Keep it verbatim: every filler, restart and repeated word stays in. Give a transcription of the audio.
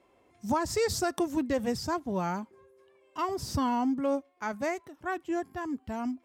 Voici ce que vous devez savoir ensemble avec Radio Tam Tam